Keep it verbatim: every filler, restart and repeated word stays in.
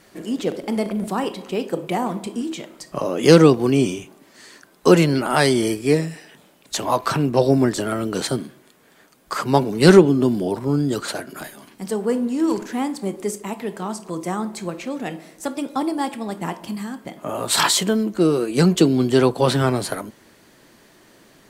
Egypt and then invite Jacob down to Egypt. 어, 여러분이 어린 아이에게 정확한 복음을 전하는 것은 그만큼 여러분도 모르는 역사를 나요. And so when you transmit this accurate gospel down to our children, something unimaginable like that can happen. 어, 사실은 그 영적 문제로 고생하는 사람,